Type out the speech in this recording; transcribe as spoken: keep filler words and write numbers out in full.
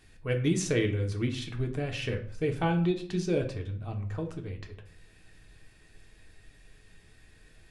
When these sailors reached it with their ship, they found it deserted and uncultivated.